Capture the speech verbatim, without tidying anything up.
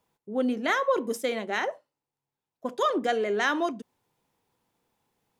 woni laamorgo Sénégal ko toon galle laamordu